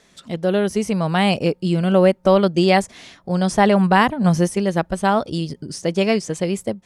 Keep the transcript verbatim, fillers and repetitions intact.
Es dolorosísimo, mae, y uno lo ve todos los días. Uno sale a un bar, no sé si les ha pasado, y usted llega y usted se viste